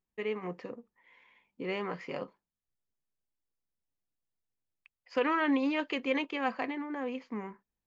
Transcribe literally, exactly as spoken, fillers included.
Lloré mucho, lloré demasiado. Son unos niños que tienen que bajar en un abismo.